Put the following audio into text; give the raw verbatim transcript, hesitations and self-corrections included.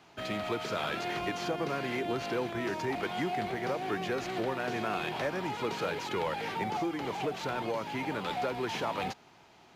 Flip sides. It's seven ninety-eight list L P or tape, but you can pick it up for just four ninety-nine at any Flipside store, including the Flipside Waukegan and the Douglas Shopping